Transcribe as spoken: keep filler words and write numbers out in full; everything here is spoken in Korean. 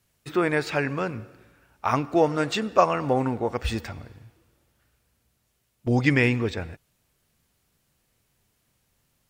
그리스도인의 삶은 안고 없는 찐빵을 먹는 것과 비슷한 거예요. 목이 메인 거잖아요.